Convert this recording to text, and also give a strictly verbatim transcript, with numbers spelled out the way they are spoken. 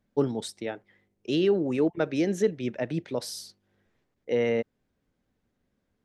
اولموست يعني. ايه، ويوم ما بينزل بيبقى بي بلس.